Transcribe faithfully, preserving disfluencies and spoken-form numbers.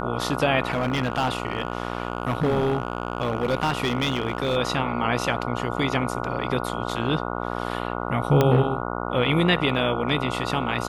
我是在台湾念的大学，然后呃，我的大学里面有一个像马来西亚同学会这样子的一个组织，然后呃，因为那边呢，我那间学校马来西